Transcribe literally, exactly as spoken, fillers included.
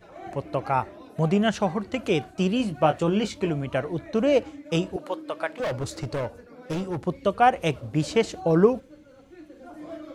উপত্যকা। মদিনা শহর থেকে তিরিশ বা চল্লিশ কিলোমিটার উত্তরে এই উপত্যকাটি অবস্থিত। এই উপত্যকার এক বিশেষ অলৌকিক